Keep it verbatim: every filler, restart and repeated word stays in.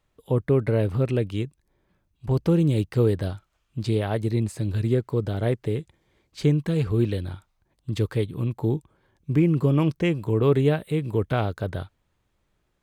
Auto driver ᱞᱟᱹᱜᱤᱫ ᱵᱚᱛᱚᱨᱤᱧ ᱟᱹᱭᱠᱟᱹᱣ ᱮᱫᱟ ᱡᱮ ᱟᱡᱨᱮᱱ ᱥᱟᱸᱜᱷᱟᱨᱤᱭᱟᱹ ᱠᱚ ᱫᱟᱨᱟᱭᱛᱮ ᱪᱤᱱᱛᱟᱹᱭ ᱦᱩᱭ ᱞᱮᱱᱟ ᱡᱚᱠᱷᱮᱡ ᱩᱱᱠᱩ ᱵᱤᱱ ᱜᱚᱱᱚᱝᱛᱮ ᱜᱚᱲᱚ ᱨᱮᱭᱟᱜᱼᱮ ᱜᱚᱴᱟ ᱟᱠᱟᱫᱟ ᱾